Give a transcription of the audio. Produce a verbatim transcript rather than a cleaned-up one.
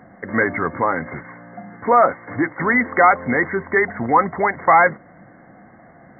Major appliances. Plus, get three Scotts NatureScapes one point five